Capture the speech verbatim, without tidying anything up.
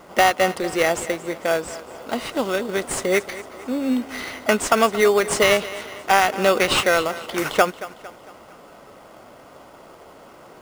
that enthusiastic because I feel a little bit sick. Mm. And some of you would say, uh, no, it's Sherlock, you jump.